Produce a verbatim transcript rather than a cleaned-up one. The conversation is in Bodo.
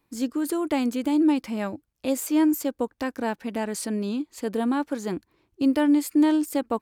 जिगुजौ दाइनजिदाइन मायथाइयाव एशियान सेपक टाक्रा फेडारेशननि सोद्रोमाफोरजों इन्टारनेशनेल सेपक